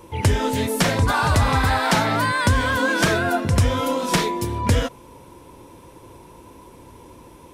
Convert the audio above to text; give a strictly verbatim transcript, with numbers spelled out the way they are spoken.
Music's in my life. Music, music, music.